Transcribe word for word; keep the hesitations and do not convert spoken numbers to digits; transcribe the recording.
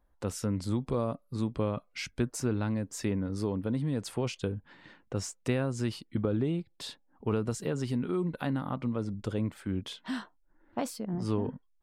Das sind super, super spitze, lange Zähne. So, und wenn ich mir jetzt vorstelle, dass der sich überlegt oder dass er sich in irgendeiner Art und Weise bedrängt fühlt. Weißt du ja nicht. So,